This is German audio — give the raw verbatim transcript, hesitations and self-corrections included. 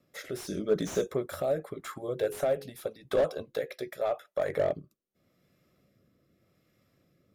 Aufschlüsse über die Sepulkralkultur der Zeit liefern die dort entdeckte Grabbeigaben.